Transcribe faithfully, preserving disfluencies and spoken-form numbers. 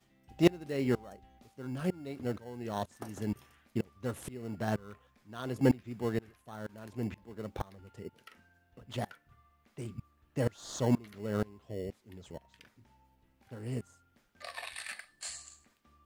At the end of the day, you're right. If they're nine and eight and they're going the off season, you know, they're feeling better. Not as many people are going to get fired. Not as many people are going to pound on the table. But Jack, they there's so many glaring holes in this roster. There is.